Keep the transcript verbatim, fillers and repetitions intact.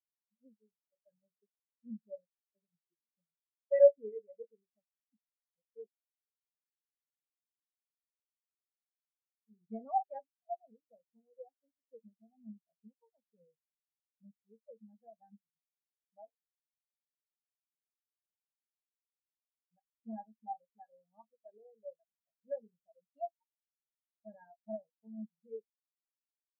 totalmente funciona. Pero sí debería de ser pues, de no, que haces una medita, como ya haces que es una meditación como que me expliques más adelante, ¿vale? Claro, claro, claro, vamos a aplicarlo de lo de la meditación, limitar el tiempo para, para ver cómo se